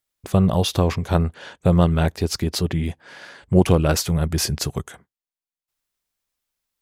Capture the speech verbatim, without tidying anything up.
irgendwann austauschen kann, wenn man merkt, jetzt geht so die Motorleistung ein bisschen zurück.